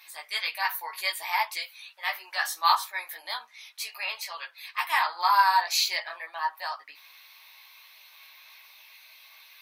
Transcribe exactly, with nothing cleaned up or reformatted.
Because I did. I got four kids. I had to. And I've even got some offspring from them. Two grandchildren. I got a lot of shit under my belt to be...